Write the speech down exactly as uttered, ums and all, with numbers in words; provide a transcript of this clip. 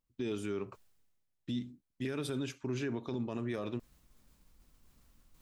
de yazıyorum. Bir, bir ara seninle şu projeye bakalım, bana bir yardım